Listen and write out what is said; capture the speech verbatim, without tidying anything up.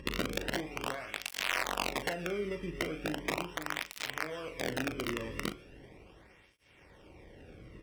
I'm really looking forward to producing more of these videos.